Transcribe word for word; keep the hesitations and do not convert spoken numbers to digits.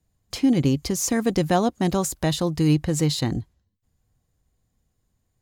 opportunity to serve a developmental special duty position.